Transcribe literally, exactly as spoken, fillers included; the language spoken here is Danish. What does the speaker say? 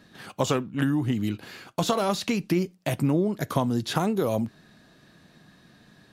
Og så lyve helt vildt. Og så er der også sket det, at nogen er kommet i tanke om,